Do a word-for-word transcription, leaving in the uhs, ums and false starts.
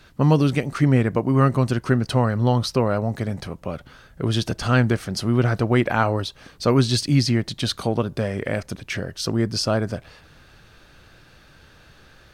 My mother was getting cremated, but we weren't going to the crematorium. Long story, I won't get into it, but it was just a time difference. So we would have to wait hours. So it was just easier to just call it a day after the church. So we had decided that